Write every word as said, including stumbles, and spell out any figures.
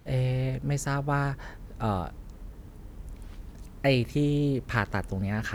เอ๊ไม่ทราบว่าเอ่อไอ้ที่ผ่าตัดตรงเนี้ยครับ